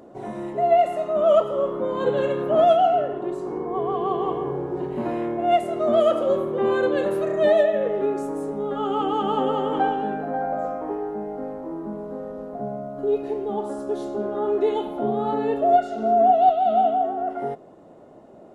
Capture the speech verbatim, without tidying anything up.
Knospe sprang der Wald, wo